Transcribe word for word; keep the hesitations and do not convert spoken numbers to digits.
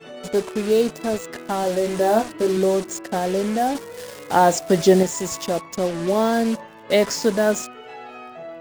the Creator's calendar, the Lord's calendar, as per Genesis chapter one, Exodus